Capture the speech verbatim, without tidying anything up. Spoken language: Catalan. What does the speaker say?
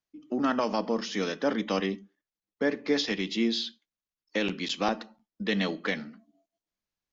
una nova porció de territori perquè s'erigís el bisbat de Neuquén.